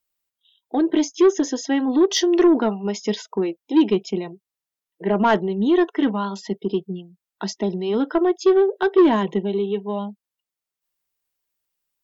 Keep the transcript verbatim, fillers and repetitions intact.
Он простился со своим лучшим другом в мастерской, двигателем. Громадный мир открывался перед ним. Остальные локомотивы оглядывали его.